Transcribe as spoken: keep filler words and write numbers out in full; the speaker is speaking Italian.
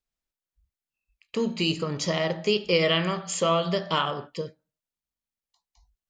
Tutti i concerti erano sold out.